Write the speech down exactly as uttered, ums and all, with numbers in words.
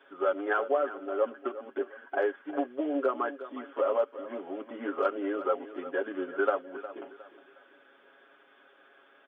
Ziyakwazi nakamhlophe ukuthi ayisibubunga amachifu ababhiliva ukuthi izani yenza kuhle njalo ibenzela kuhle.